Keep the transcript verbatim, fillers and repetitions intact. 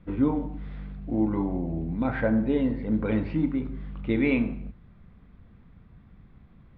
Yo, o machandens, en principi, que ven